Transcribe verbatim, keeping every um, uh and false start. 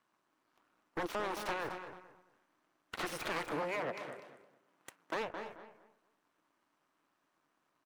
What's all this time? Because it's got to go here. Right?